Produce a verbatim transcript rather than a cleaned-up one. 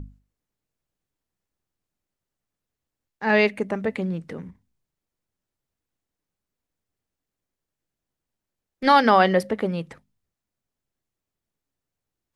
A ver, qué tan pequeñito. No, no, él no es pequeñito.